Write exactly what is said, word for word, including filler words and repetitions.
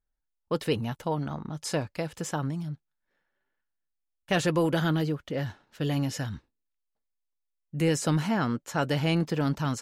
och tvingat honom att söka efter sanningen. Kanske borde han ha gjort det för länge sedan. Det som hänt hade hängt runt hans